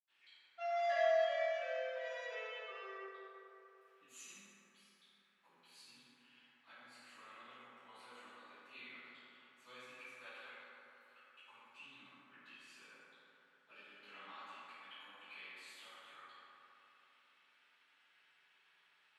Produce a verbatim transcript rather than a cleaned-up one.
Assim, conto-se como se for another composer from another period. So I think it's better to continue with this uh, a little dramatic and complicated structure.